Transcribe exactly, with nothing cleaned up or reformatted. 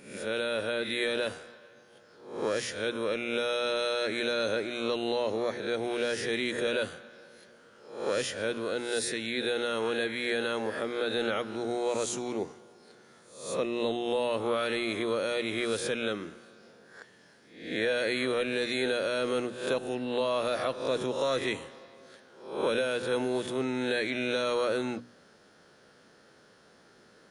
فلا هادي له، وأشهد أن لا إله إلا الله وحده لا شريك له، وأشهد أن سيدنا ونبينا محمدًا عبده ورسوله صلى الله عليه وآله وسلم. يا أيها الذين آمنوا اتقوا الله حق تقاته ولا تموتن إلا وأنتم